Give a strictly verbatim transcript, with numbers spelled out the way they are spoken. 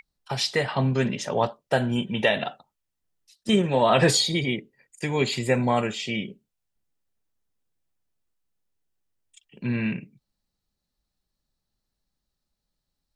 足して半分にした割ったにみたいな。シティもあるし、すごい自然もあるし、うん。